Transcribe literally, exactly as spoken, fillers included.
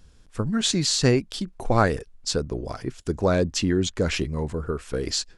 "For mercy's sake, keep quiet," said the wife, the glad tears gushing over her face.